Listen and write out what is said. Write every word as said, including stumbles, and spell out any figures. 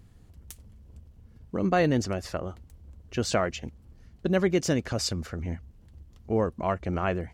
Run by an Innsmouth fellow, Joe Sargent, but never gets any custom from here. Or Arkham either.